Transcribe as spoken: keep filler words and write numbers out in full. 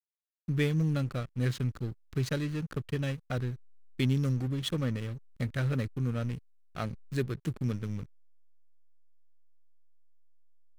बे मुंदांखा नेरसोनखौ फैसालिजों खोबथेनाय आरो बेनि नंगुबै समायनायाव हेंथा होनायखौ नुनानै आं जोबोद दुखु मोनदोंमोन।